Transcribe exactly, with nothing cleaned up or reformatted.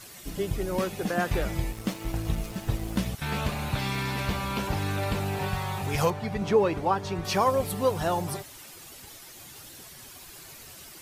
Teaching the horse to back up. We hope you've enjoyed watching Charles Wilhelm's